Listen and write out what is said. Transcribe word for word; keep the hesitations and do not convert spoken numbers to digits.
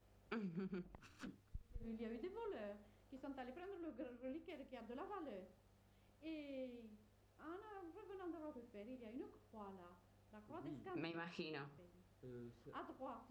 Il y a eu des voleurs qui sont allés prendre le reliquaire qui a de la valeur. Et en revenant de la rue, il y a une croix là, la croix oui. des Scandinaves. Me imagino. A droite.